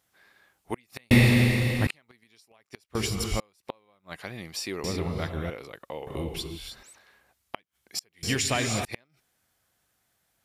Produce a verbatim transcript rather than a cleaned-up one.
what do you think? I can't believe you just liked this person's post. Blah, blah, blah. I'm like, I didn't even see what it was. I went back and read it. I was like, oh, oops. I said, you're siding with him?